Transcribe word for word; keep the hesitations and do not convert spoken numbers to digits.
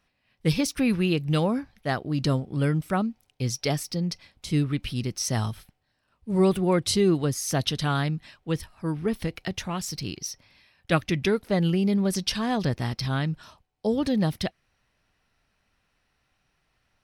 The history we ignore, that we don't learn from, is destined to repeat itself. World War Two was such a time with horrific atrocities. Doctor Dirk van Leenen was a child at that time, old enough to